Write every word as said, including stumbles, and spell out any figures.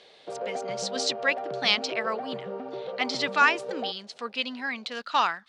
Its business was to break the plan to Arowena, and to devise the means for getting her into the car.